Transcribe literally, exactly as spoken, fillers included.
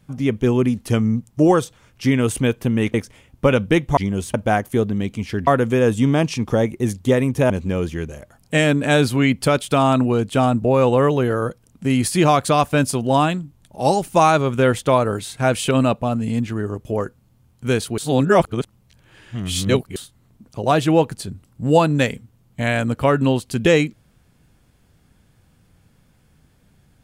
the ability to force Geno Smith to make picks, but a big part of Geno Smith's backfield and making sure part of it, as you mentioned, Craig, is getting to Smith knows you're there. And as we touched on with John Boyle earlier, the Seahawks offensive line, all five of their starters have shown up on the injury report this week. Mm-hmm. Elijah Wilkinson, one name. And the Cardinals to date